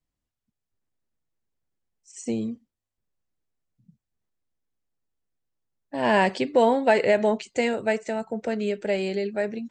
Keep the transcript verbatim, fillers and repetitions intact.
sim. Ah, que bom. Vai, é bom que tem, vai ter uma companhia para ele. Ele vai brincar.